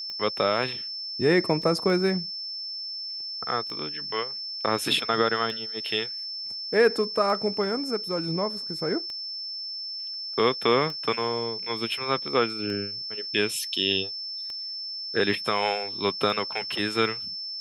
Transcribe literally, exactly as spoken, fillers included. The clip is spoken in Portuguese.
Boa tarde. E aí, como tá as coisas aí? Ah, tudo de boa. Tava assistindo agora um anime aqui. Ei, tu tá acompanhando os episódios novos que saiu? Tô, tô, tô no- nos últimos episódios de One Piece que eles estão lutando com o Kizaru.